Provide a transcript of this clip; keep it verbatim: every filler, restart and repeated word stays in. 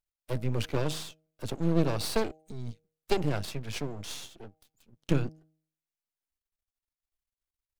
at vi måske også altså udnytter os selv i den her situations øh, død.